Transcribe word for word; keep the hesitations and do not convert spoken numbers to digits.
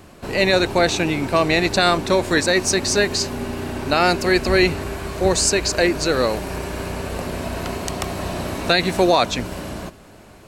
Any other question, you can call me anytime. Toll free is eight six six, nine three three, four six eight zero. Thank you for watching.